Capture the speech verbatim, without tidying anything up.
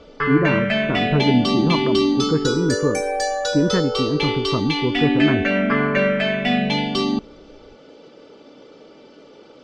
chỉ đạo tạm thời đình chỉ hoạt động của cơ sở Mỹ Phượng, kiểm tra điều kiện an toàn thực phẩm của cơ sở này.